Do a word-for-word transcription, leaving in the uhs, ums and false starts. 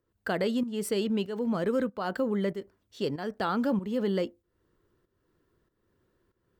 கடையின் இசை மிகவும் அருவருப்பாக உள்ளது, என்னால் தாங்க முடியவில்லை.